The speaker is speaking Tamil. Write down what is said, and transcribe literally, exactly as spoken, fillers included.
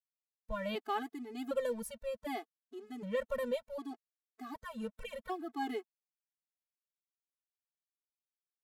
பழைய காலத்து நினைவுகளை உசிப்பேத்த இந்த நிழற்படமே போதும். தாத்தா எப்படி இருக்காங்க பாரு.